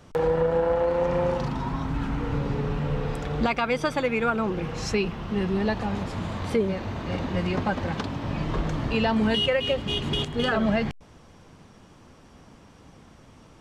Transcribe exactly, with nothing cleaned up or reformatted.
¿La cabeza se le viró al hombre? Sí, le dio en la cabeza. Sí. Le, le, le dio para atrás. Y la mujer quiere que... Cuidado. La mujer